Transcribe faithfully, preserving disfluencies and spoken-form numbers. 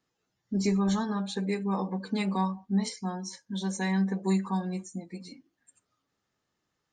Dziwożona przebiegła obok niego, myśląc, że zajęty bójką nic nie widzi.